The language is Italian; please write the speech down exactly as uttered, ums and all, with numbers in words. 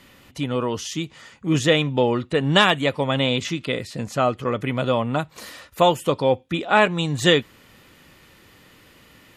Tino Rossi, Usain Bolt, Nadia Comaneci, che è senz'altro la prima donna, Fausto Coppi, Armin Zec.